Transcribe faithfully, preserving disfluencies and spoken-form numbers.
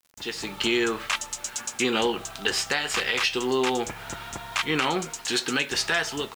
just to give, you know, the stats an extra little, you know, just to make the stats look